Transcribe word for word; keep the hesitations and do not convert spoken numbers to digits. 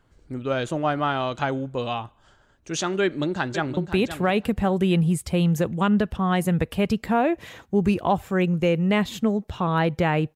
对不对？送外卖啊，开 Uber 啊，就相对门槛降。A bit, Ray Capaldi and his teams at Wonder Pies and Buketti Co will be offering their National Pie Day